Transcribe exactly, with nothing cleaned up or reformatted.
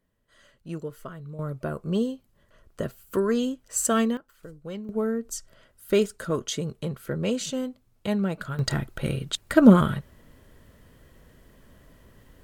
You will find more about me, the free sign-up for WinWords, faith coaching information, and my contact page. Come on.